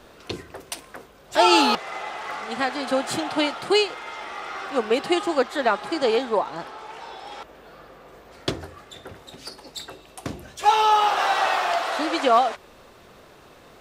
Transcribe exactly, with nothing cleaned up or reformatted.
哎，你看这球轻推推，又没推出个质量，推的也软。十比九。